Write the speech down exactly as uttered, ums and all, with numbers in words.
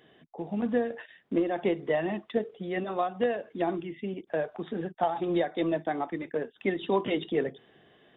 කොහොමද මේ රටේ දැනට තියෙනවද යම්කිසි කුසලතා හිඟයක් එහෙම නැත්නම් අපි මේක ස්කිල් ෂෝටේජ් කියලා